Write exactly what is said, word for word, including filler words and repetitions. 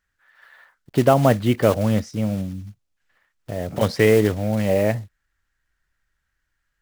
Te dá uma dica ruim, assim, um, é, um conselho ruim, é.